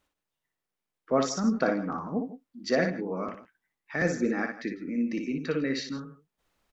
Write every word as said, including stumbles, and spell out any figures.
For some time now, Jaguar has been active in the international